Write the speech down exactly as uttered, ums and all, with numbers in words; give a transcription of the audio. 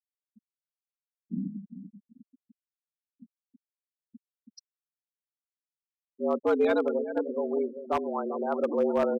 You know, toward the end of it, it's going to go weak somewhere, inevitably, whether